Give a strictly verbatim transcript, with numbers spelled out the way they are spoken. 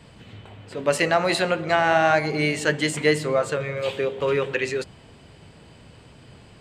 So base na mo isunod nga i-suggest guys, so asa mi mga tuyok-tuyok diri si